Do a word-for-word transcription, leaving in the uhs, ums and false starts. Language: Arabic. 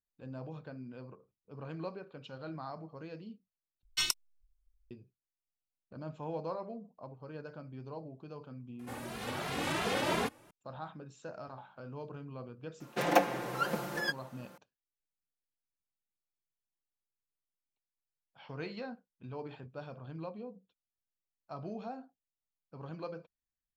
لان ابوها كان إبر- ابراهيم الابيض كان شغال مع ابو حوريه دي. تمام، فهو ضربه، ابو حوريه ده كان بيضربه وكده، وكان بي... بيعذبه. فراح احمد السقا راح اللي هو ابراهيم الابيض جاب سكينه وراح مات. حوريه اللي هو بيحبها ابراهيم الابيض، ابوها ابراهيم الابيض